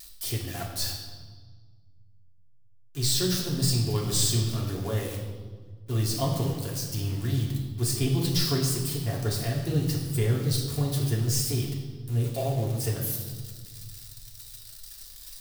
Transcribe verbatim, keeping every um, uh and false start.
kidnapped. A search for the missing boy was soon underway. Billy's uncle, that's Dean Reed, was able to trace the kidnappers and Billy to various points within the state, and they all were within a